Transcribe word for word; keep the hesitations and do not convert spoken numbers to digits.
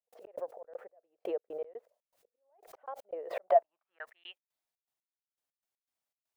investigative reporter for W T O P News. If you like top news from W T O P,